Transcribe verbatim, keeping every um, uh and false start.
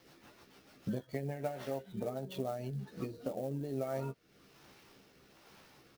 The Canada Dock branch line is the only line